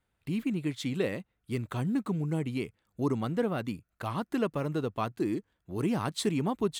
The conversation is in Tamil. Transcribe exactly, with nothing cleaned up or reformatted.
டிவி நிகழ்ச்சியில என் கண்ணுக்கு முன்னாடியே ஒரு மந்திரவாதி காத்துல பறந்தத பாத்து ஒரே ஆச்சரியமா போச்சு.